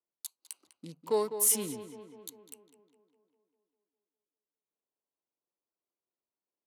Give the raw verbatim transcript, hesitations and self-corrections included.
iko tii